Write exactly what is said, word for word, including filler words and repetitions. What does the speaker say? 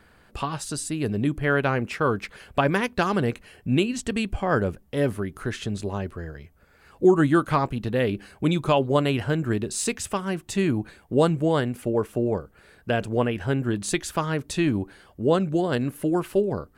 Apostasy and the New Paradigm Church by Mac Dominic needs to be part of every Christian's library. Order your copy today when you call one eight hundred, six five two, one one four four. That's one eight hundred, six five two, one one four four.